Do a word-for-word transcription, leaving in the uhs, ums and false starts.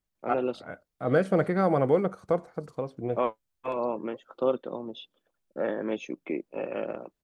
انا اللي اسال. أ- ماشي، ما انا كده ما انا بقول لك اخترت حد خلاص في دماغي. اه اه آه، ماشي اخترت اه ماشي. آه ماشي اوكي. آه